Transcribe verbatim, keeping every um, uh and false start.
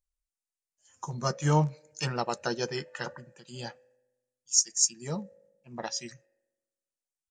Combatió en la batalla de Carpintería y se exilió en Brasil.